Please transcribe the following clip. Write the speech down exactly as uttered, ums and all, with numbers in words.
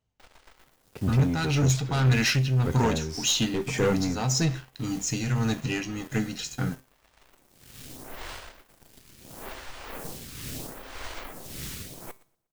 Мы также выступаем решительно против усилий по приватизации, инициированных прежними правительствами.